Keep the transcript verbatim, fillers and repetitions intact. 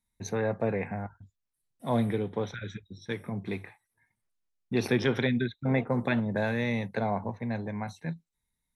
Eso de a pareja o en grupos a veces se complica. Yo estoy sufriendo es con mi compañera de trabajo final de máster.